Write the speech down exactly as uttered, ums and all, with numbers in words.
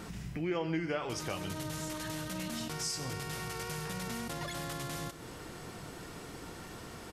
We all knew that was coming. Son of a bitch.